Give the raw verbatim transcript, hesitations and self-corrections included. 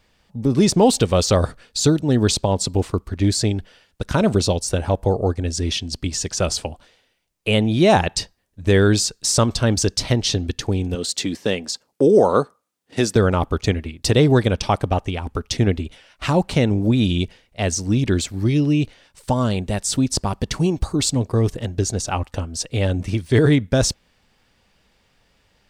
at least most of us are certainly responsible for producing the kind of results that help our organizations be successful. And yet, there's sometimes a tension between those two things. Or is there an opportunity? Today, we're going to talk about the opportunity. How can we, as leaders, really find that sweet spot between personal growth and business outcomes? And the very best